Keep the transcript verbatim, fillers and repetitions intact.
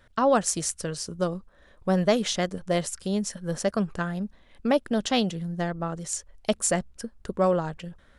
Our sisters, though, when they shed their skins the second time, make no change in their bodies, except to grow larger.